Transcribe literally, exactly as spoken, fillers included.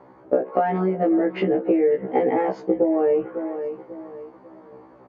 But finally the merchant appeared and asked the boy,